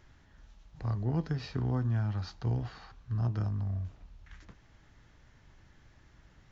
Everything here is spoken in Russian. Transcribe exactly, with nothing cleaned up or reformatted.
Погода сегодня Ростов-на-Дону.